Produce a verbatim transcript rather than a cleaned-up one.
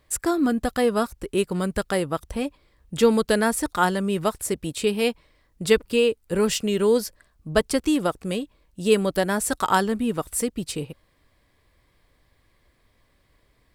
اس کا منطقۂ وقت ایک منطقۂ وقت ہے جو متناسق عالمی وقت سے پیچھے ہے جبکہ روشنی روز بچتی وقت میں یہ متناسق عالمی وقت سے پیچھے ہے۔